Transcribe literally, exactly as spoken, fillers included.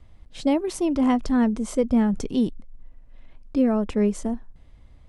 She never seemed to have time to sit down to eat. Dear old Teresa.